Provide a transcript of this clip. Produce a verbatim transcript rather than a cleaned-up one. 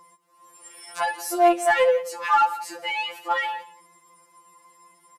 I'm so excited to have today flying.